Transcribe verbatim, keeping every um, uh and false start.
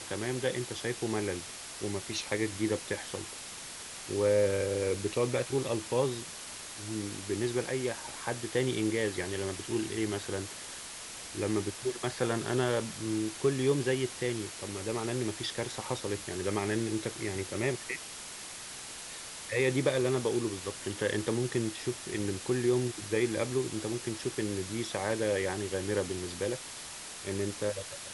تمام ده انت شايفه ملل ومفيش حاجة جديدة بتحصل، وبتقعد بقى تقول ألفاظ بالنسبة لأي حد تاني إنجاز. يعني لما بتقول إيه مثلا، لما بتقول مثلا أنا كل يوم زي التاني، طب ما ده معناه إن مفيش كارثة حصلت، يعني ده معناه إن أنت يعني تمام. هي دي بقى اللي أنا بقوله بالظبط. أنت أنت ممكن تشوف إن كل يوم زي اللي قبله، أنت ممكن تشوف إن دي سعادة يعني غامرة بالنسبة لك، إن أنت